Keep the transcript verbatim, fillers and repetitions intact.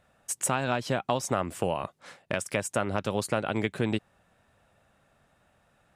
zahlreiche Ausnahmen vor. Erst gestern hatte Russland angekündigt,